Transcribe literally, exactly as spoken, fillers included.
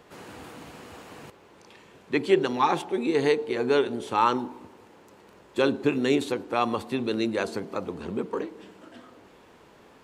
देखिए, नमाज तो ये है कि अगर इंसान चल फिर नहीं सकता, मस्जिद में नहीं जा सकता, तो घर में पढ़े।